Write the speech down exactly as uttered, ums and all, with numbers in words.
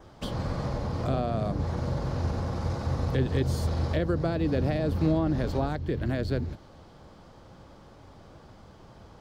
Uh, it, it's everybody that has one has liked it and has a